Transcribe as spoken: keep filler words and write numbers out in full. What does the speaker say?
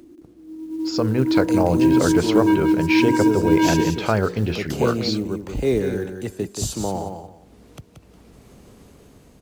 Some new technologies are disruptive and shake up the way an entire industry works. But can be repaired if it's small?